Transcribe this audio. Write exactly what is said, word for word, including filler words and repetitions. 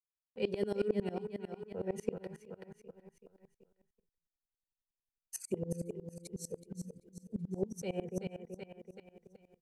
Ella no durmió, pobrecita. Sí, sí, sí, sí, sí, sí, sí, sí, sí, sí, sí, sí.